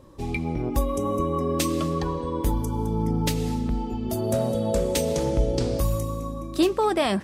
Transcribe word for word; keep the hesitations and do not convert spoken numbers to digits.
金宝殿